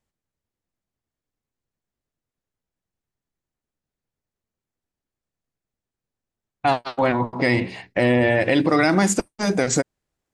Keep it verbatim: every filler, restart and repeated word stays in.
Ah, bueno, ok. Eh, el programa está de tercera.